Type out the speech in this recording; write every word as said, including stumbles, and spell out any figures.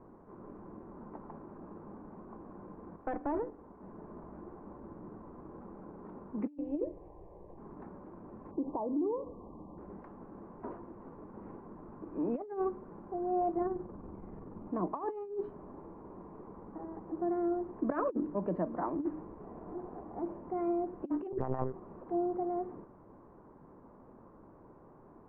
Purple, green, sky blue, yellow, yellow. Now orange, uh, brown, brown. Okay, sir, brown. Sky, skin color, skin color.